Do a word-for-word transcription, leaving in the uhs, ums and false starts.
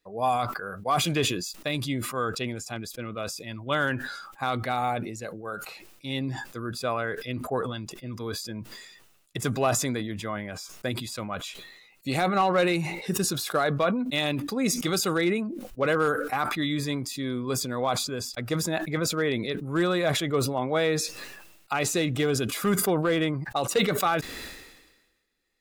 a walk, or washing dishes. Thank you for taking this time to spend with us and learn how God is at work in the Root Cellar, in Portland, in Lewiston. It's a blessing that you're joining us. Thank you so much. If you haven't already, hit the subscribe button, and please give us a rating, whatever app you're using to listen or watch this. Give us an, give us a rating. It really actually goes a long ways. I say give us a truthful rating. I'll take a five.